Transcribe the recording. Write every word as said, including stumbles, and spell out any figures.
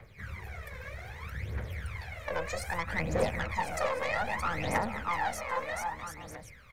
And I'm just going to kind of get my pen on there, on there, on this, on this, on this, on this.